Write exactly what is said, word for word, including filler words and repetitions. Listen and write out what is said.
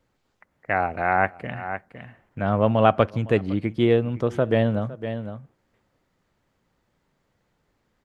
Caraca. Não, vamos lá pra quinta dica que eu não tô sabendo, não.